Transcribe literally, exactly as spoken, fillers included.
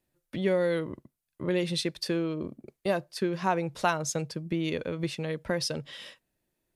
your relationship to yeah to having plans and to be a visionary person.